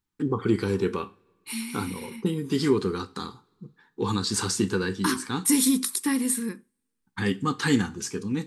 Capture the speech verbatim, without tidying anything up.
今振り返れば、あの、っていう出来事があったお話しさせていただいていいですあ、か？ぜひ聞きたいです。はい。まあ、タイなんですけどね。